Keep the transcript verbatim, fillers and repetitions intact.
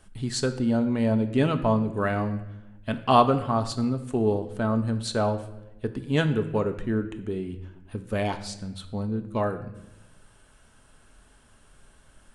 he set the young man again upon the ground, and Aben Hassan the fool found himself at the end of what appeared to be a vast and splendid garden.